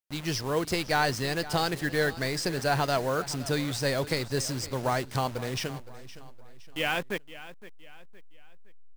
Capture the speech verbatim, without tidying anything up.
Do you just rotate guys in a ton if you're Derek Mason? Is that how that works until you say, okay, this is the right combination? Yeah, I think. Yeah, I think. Yeah, I think. Yeah, I think. Yeah, I think.